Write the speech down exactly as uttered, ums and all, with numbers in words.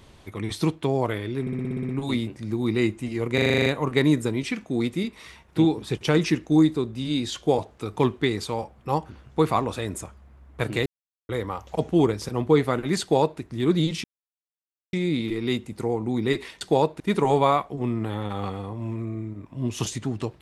con l'istruttore, lui, lui lei ti orga- organizzano i circuiti. Tu se c'hai il circuito di squat col peso, no? Puoi farlo senza, perché è il problema. Oppure se non puoi fare gli squat, glielo dici, e lei ti trova, lui lei squat ti trova un, uh, un, un sostituto.